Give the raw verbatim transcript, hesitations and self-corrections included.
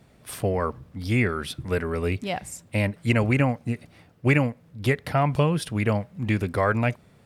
for years, literally. Yes. And, you know, we don't we don't get compost. We don't do the garden like